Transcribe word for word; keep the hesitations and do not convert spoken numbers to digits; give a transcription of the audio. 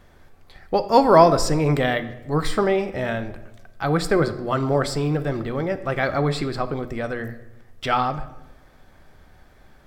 Well, overall, the singing gag works for me, and I wish there was one more scene of them doing it. Like, I, I wish he was helping with the other job.